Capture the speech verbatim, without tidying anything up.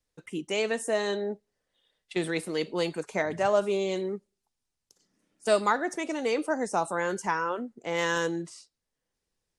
Pete Davidson. She was recently linked with Cara Delevingne. So Margaret's making a name for herself around town, and